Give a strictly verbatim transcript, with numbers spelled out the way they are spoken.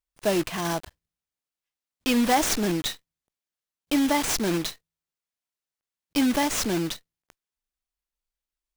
Vocab. Investment, investment, investment.